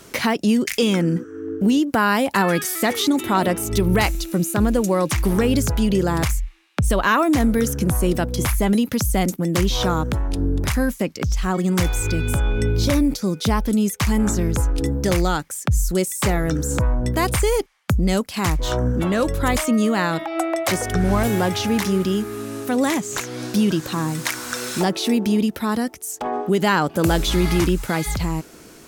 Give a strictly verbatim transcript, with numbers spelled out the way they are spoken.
cut you in. We buy our exceptional products direct from some of the world's greatest beauty labs, so our members can save up to seventy percent when they shop. Perfect Italian lipsticks, gentle Japanese cleansers, deluxe Swiss serums. That's it. No catch, no pricing you out. Just more luxury beauty for less. Beauty Pie. Luxury beauty products without the luxury beauty price tag.